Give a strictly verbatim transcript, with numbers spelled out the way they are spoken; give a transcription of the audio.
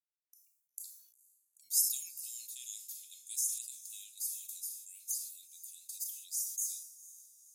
Stone County liegt mit dem westlichen Teil des Ortes Branson ein bekanntes Touristenziel.